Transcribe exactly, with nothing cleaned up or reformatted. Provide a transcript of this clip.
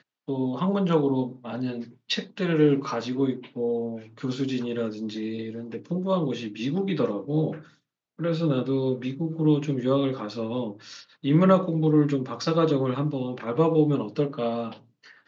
또 학문적으로 많은 책들을 가지고 있고 교수진이라든지 이런 데 풍부한 곳이 미국이더라고. 그래서 나도 미국으로 좀 유학을 가서 인문학 공부를 좀 박사과정을 한번 밟아보면 어떨까.